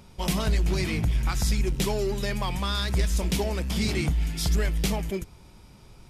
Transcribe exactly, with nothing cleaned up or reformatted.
A hundred with it. I see the goal in my mind. Yes, I'm gonna get it. Strength come from